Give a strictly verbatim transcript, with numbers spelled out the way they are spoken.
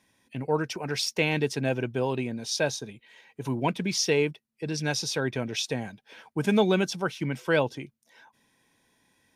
in order to understand its inevitability and necessity. If we want to be saved, it is necessary to understand, within the limits of our human frailty.